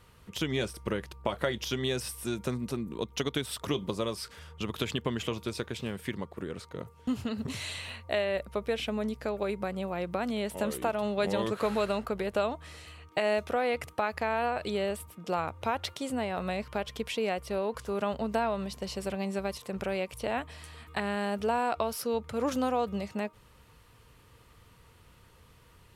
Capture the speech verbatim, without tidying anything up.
czym jest projekt Paka i czym jest ten, ten, od czego to jest skrót, bo zaraz, żeby ktoś nie pomyślał, że to jest jakaś, nie wiem, firma kurierska. Po pierwsze, Monika Łojba, nie Łajba, nie jestem Oj, starą łodzią, och. tylko młodą kobietą. Projekt Paka jest dla paczki znajomych, paczki przyjaciół, którą udało, myślę, się zorganizować w tym projekcie, dla osób różnorodnych, na